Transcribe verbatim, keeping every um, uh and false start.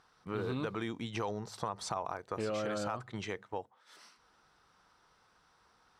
Mm-hmm. W E Jones to napsal a je to asi jo, šedesát jo, jo. knížek o